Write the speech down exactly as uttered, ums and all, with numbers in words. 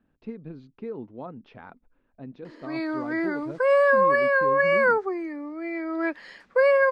Tib has killed one chap, and just after I bought her, she nearly killed me.